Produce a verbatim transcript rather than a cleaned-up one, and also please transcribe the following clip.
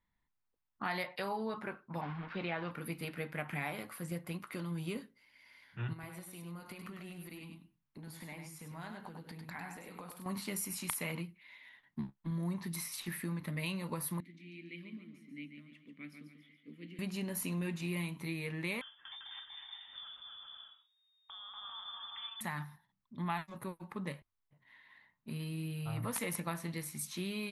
Olha, eu, apro- bom, no feriado eu aproveitei pra ir pra praia, que fazia tempo que eu não ia. Hum? Mas assim, no meu tempo livre, nos finais de semana, quando eu tô em casa, eu gosto muito de assistir série, muito de assistir filme também. Eu gosto muito de ler romance, né? Então, tipo, eu passo, eu vou dividindo assim o meu dia entre ler e pensar, o máximo que eu puder. E você, você gosta de assistir?